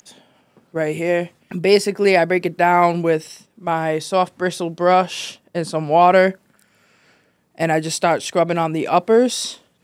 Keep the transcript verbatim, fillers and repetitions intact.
right here. Basically, I break it down with my soft bristle brush and some water. And I just start scrubbing on the uppers